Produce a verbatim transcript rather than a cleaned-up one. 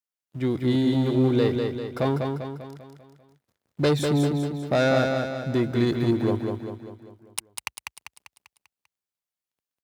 Ju'in kan besu pada degree engguang.